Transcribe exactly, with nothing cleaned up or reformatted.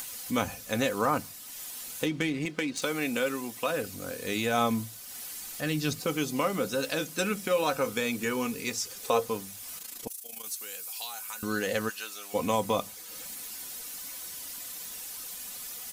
mate, and that run, he beat he beat so many notable players, mate. He um, and he just took his moments. It, it didn't feel like a Van Gerwen-esque type of performance where high hundred averages and whatnot, but